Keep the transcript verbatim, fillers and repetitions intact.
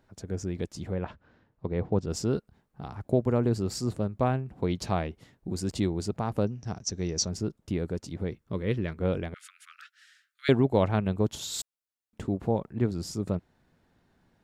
这个是一个机会啦。OK， 或者是啊过不到六十四分半回踩五十七、五十八分啊，这个也算是第二个机会。OK， 两个两个方法啦。OK， 如果它能够突破六十四分，